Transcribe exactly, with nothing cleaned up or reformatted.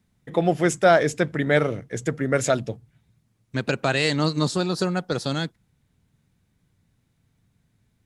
¿Cómo fue esta, este, primer, este primer salto? Me preparé, no, no suelo ser una persona